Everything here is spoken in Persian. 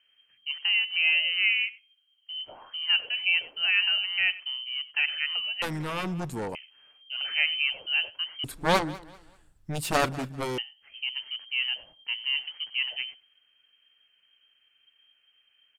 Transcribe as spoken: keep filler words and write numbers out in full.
اینا هم بود واقعا. فوتبال میچربید به